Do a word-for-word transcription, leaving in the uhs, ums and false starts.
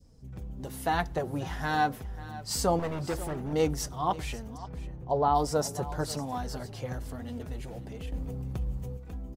The fact that we have so many different M I G S options allows us to personalize our care for an individual patient.